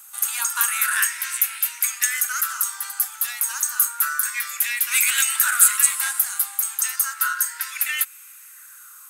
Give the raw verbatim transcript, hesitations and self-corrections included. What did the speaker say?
Iya parera. Budaya tata, budaya tata. Pakai budaya tata. Ini gelem karo saja. Budaya tata, budaya tata. Budaya